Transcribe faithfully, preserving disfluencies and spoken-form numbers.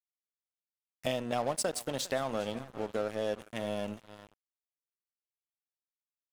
And now once that's finished downloading, we'll go ahead and